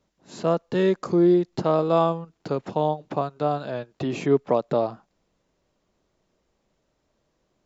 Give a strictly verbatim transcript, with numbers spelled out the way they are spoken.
Satay Kuih Talam Tepong Pandan and Tissue Prata